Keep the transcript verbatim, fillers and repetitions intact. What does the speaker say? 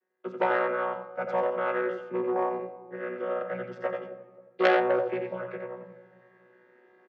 There's a fire now, that's all that matters. Move along and uh, end the discussion. Yeah, let's get it, get it.